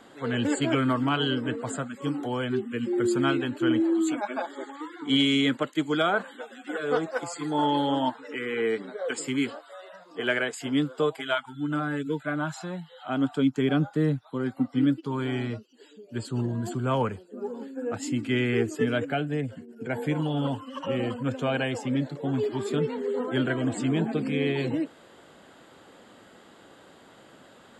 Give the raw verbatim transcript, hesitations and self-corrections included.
con el ciclo normal del pasar del tiempo en, del personal dentro de la institución. Y en particular, el día de hoy quisimos eh, recibir el agradecimiento que la comuna de Cochrane hace a nuestros integrantes por el cumplimiento de, de, su, de sus labores. Así que, señor alcalde, reafirmo eh, nuestros agradecimientos como institución y el reconocimiento que